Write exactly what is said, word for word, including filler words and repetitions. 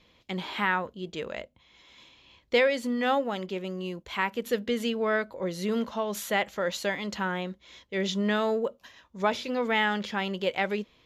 and how you do it. There is no one giving you packets of busy work or Zoom calls set for a certain time. There's no rushing around trying to get everything